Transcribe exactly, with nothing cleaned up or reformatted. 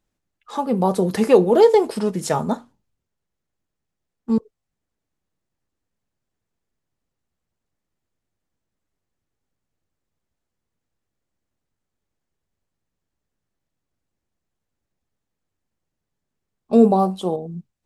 하긴 맞아. 되게 오래된 그룹이지 않아? 음, 어, 맞아.